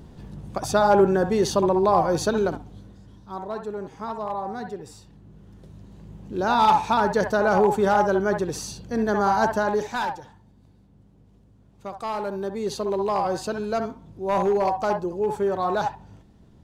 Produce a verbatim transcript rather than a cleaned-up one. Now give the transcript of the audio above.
سألوا النبي صلى الله عليه وسلم عن رجل حضر مجلس لا حاجة له في هذا المجلس، إنما أتى لحاجة، فقال النبي صلى الله عليه وسلم: وهو قد غفر له.